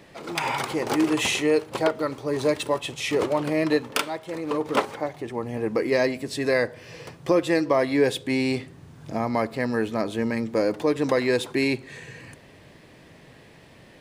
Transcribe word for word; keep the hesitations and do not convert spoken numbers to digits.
I can't do this shit. Capgun plays Xbox and shit one-handed, and I can't even open a package one-handed. But yeah, you can see there, plugs in by U S B. Uh, my camera is not zooming, but it plugs in by U S B.